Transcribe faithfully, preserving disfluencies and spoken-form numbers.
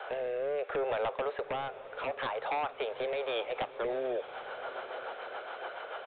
อืมคือเหมือนเราก็รู้สึกว่าเขาถ่ายทอดสิ่งที่ไม่ดีให้กับลูก